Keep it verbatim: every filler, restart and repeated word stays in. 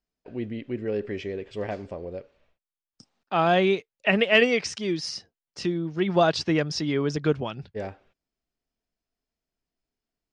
we'd be we'd really appreciate it because we're having fun with it. I any any excuse to rewatch the M C U is a good one. Yeah.